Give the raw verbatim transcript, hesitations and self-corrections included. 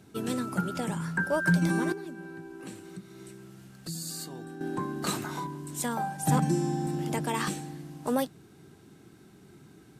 夢なんか見たら怖くてたまらないもん。そうかな。そうそう、だから思いっ